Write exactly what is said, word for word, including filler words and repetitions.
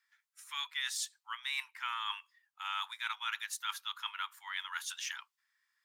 focus, remain calm. Uh, we got a lot of good stuff still coming up for you in the rest of the show.